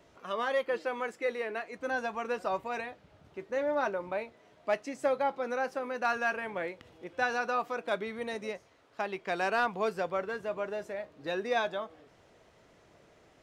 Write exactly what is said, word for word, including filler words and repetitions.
हमारे कस्टमर्स के लिए ना इतना ज़बरदस्त ऑफर है। कितने में मालूम भाई? पच्चीस सौ का पंद्रह सौ में दाल डाल रहे हैं भाई। इतना ज़्यादा ऑफर कभी भी नहीं दिए। खाली कलर बहुत ज़बरदस्त ज़बरदस्त है, जल्दी आ जाओ।